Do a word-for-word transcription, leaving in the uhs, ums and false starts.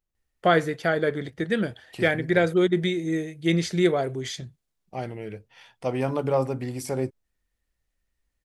Yapay zeka ile birlikte değil mi? Yani Kesinlikle. biraz da öyle bir e, genişliği var bu işin. Aynen öyle. Tabii yanına biraz da bilgisayar